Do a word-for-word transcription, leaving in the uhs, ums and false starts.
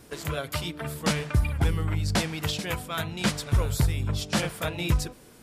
That's where I keep you, friend. Memories give me the strength I need to proceed. Strength I need to